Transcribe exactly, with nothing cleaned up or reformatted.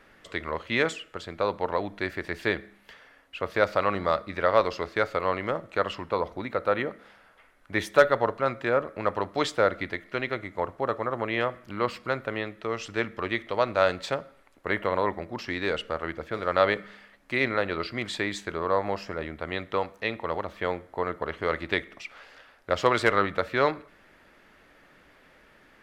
Tecnologías, presentado por la U T F C C, Sociedad Anónima, y Dragados, Sociedad Anónima, que ha resultado adjudicatario, destaca por plantear una propuesta arquitectónica que incorpora con armonía los planteamientos del proyecto Banda Ancha, proyecto ganador del concurso de ideas para la rehabilitación de la nave, que en el año dos mil seis celebramos el Ayuntamiento en colaboración con el Colegio de Arquitectos. Las obras de rehabilitación